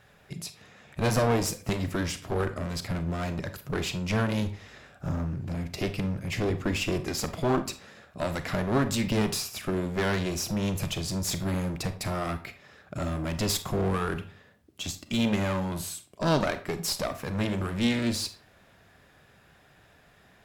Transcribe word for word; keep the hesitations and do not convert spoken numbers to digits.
And as always, thank you for your support on this kind of mind exploration journey um, that I've taken. I truly appreciate the support, all the kind words you get through various means such as Instagram, TikTok, uh, my Discord, just emails, all that good stuff, and leaving reviews.